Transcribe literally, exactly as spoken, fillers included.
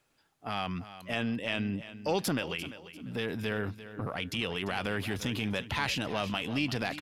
Um, and, and ultimately, they're, they're, or ideally rather, you're thinking that passionate love might lead to that